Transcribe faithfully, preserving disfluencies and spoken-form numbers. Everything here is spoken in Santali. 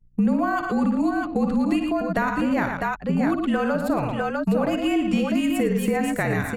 ᱱᱚᱣᱟ ᱩᱨᱜᱩᱢ ᱦᱩᱫᱽᱦᱩᱫᱤ ᱠᱚ ᱫᱟᱜ ᱨᱮᱭᱟᱜ ᱜᱩᱴ ᱞᱚᱞᱚᱥᱚᱝ ᱢᱚᱬᱮᱜᱮᱞ ᱰᱤᱜᱽᱨᱤ ᱥᱮᱞᱥᱤᱭᱟᱥ ᱠᱟᱱᱟ ᱾